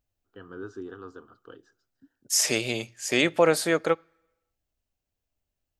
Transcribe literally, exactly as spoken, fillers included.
en vez de seguir a los demás países. Sí, sí, por eso yo creo